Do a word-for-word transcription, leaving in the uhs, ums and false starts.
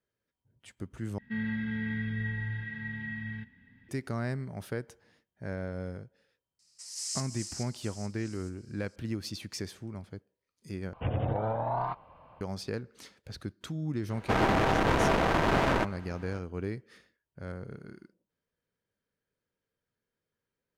Tu peux plus vendre. C'était quand même, en fait, euh, un des points qui rendait le, l'appli aussi successful, en fait. Et euh, concurrentiel, parce que tous les gens qui avaient Lagardère et Relais, euh,